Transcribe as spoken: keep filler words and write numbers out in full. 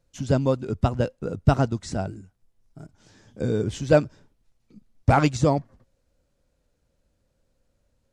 sous un mode paradoxal. Euh, sous un, par exemple,